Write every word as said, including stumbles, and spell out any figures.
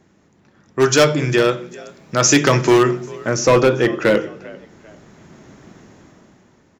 Rojak India, Nasi Campur, and salted egg crab.